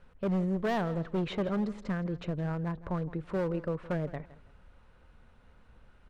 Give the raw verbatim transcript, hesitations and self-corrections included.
It is well that we should understand each other on that point before we go further.